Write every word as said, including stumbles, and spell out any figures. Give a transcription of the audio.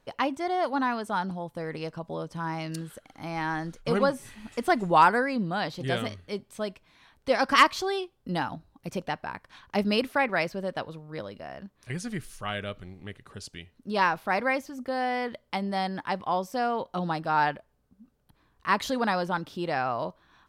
I did it when I was on Whole thirty a couple of times, and it I'm, was it's like watery mush. It yeah. doesn't. It's like there. Actually, no. I take that back. I've made fried rice with it that was really good. I guess if you fry it up and make it crispy. Yeah, fried rice was good. And then I've also, oh my God. Actually, when I was on keto,